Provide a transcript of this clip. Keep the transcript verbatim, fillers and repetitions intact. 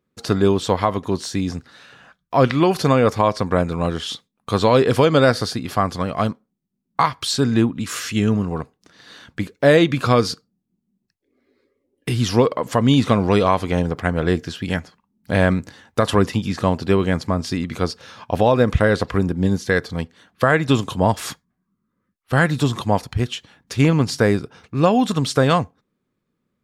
to lose, so have a good season. I'd love to know your thoughts on Brendan Rodgers, because I, if I'm a Leicester City fan tonight, I'm absolutely fuming with him. Be- a, because he's right, for me, he's going to write off a game in the Premier League this weekend. Um, that's what I think he's going to do against Man City, because of all them players that put in the minutes there tonight, Vardy doesn't come off. Vardy doesn't come off the pitch. Tielemans stays. Loads of them stay on.